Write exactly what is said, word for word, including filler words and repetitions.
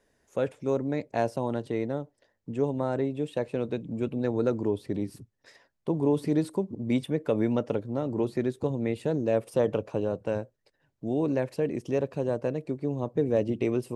First floor में ऐसा होना चाहिए ना, जो हमारी जो सेक्शन होते हैं, जो तुमने बोला ग्रोसरीज, तो ग्रोसरीज को बीच में कभी मत रखना। ग्रोसरीज को हमेशा लेफ्ट साइड रखा जाता है। वो लेफ्ट साइड इसलिए रखा जाता है ना, क्योंकि वहाँ पे वेजिटेबल्स